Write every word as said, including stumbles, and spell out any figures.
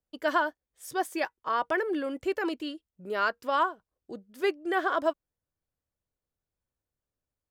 एकः स्वस्य आपणं लुण्ठितमिति ज्ञात्वा उद्विग्नः अभवत्।